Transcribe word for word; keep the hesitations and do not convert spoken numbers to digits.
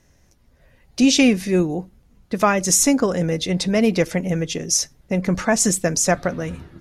DjVu divides a single image into many different images, then compresses them separately.